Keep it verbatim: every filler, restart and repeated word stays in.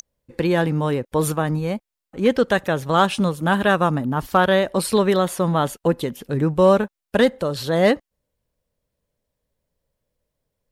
prijali moje pozvanie. Je to taká zvláštnosť, nahrávame na fare, oslovila som vás otec Ľubor, pretože